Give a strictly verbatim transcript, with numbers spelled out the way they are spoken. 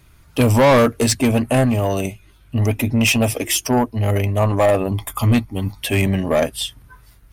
The award is given annually in recognition of extraordinary non-violent commitment to human rights.